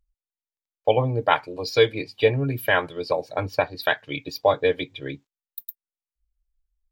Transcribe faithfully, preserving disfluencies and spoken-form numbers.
Following the battle, the Soviets generally found the results unsatisfactory despite their victory.